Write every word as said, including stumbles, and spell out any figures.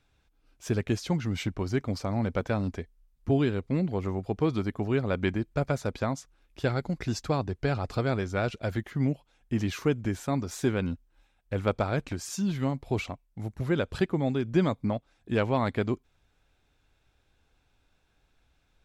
C'est la question que je me suis posée concernant les paternités. Pour y répondre, je vous propose de découvrir la B D Papa Sapiens, qui raconte l'histoire des pères à travers les âges avec humour et les chouettes dessins de Sévanie. Elle va paraître le six juin prochain. Vous pouvez la précommander dès maintenant et avoir un cadeau